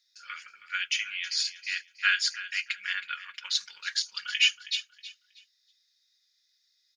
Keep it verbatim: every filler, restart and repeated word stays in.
of Virginius as a commander, a possible explanation.